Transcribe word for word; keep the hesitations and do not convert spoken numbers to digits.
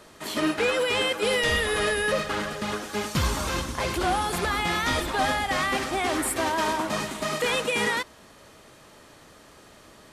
To be with you. I close my eyes, but I can't stop thinking of